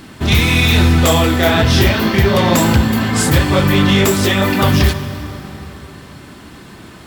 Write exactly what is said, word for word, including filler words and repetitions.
Один только чемпион, смерть победил всех нам.